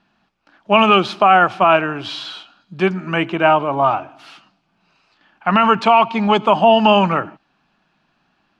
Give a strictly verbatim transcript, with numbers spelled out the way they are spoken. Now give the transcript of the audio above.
One of those firefighters didn't make it out alive. I remember talking with the homeowner.